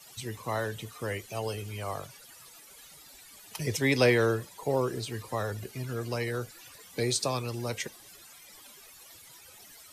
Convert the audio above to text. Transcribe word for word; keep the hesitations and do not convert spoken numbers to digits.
is required to create L A M E R. A three-layer core is required. The inner layer, based on electric